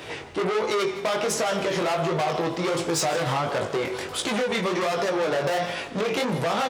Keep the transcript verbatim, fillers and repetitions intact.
कि वो एक पाकिस्तान के खिलाफ जो बात होती है उस पर सारे हाँ करते हैं, उसकी जो भी वजूहत है वो अलग है, लेकिन वहां